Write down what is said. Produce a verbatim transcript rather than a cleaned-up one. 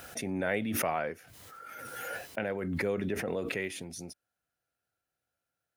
nineteen ninety-five, and I would go to different locations and